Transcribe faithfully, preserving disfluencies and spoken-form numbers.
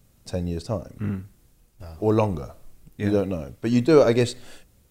ten years time mm. no. or longer. Yeah. You don't know, but you do it. I guess